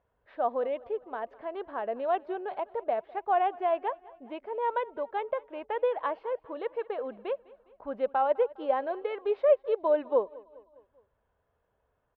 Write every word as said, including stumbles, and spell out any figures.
শহরের ঠিক মাঝখানে ভাড়া নেওয়ার জন্য একটা ব্যবসা করার জায়গা, যেখানে আমার দোকানটা ক্রেতাদের আশায় ফুলে ফেঁপে উঠবে, খুঁজে পাওয়া যে কি আনন্দের বিষয় কি বলবো।